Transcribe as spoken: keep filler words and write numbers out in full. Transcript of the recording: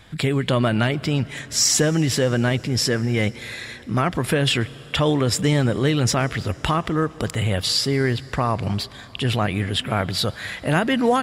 Okay, we're talking about nineteen seventy-seven, nineteen seventy-eight. My professor told us then that Leland cypress are popular, but they have serious problems, just like you're describing. So, and I've been watching.